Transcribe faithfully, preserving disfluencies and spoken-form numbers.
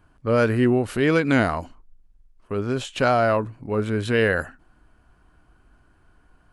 But he will feel it now, for this child was his heir.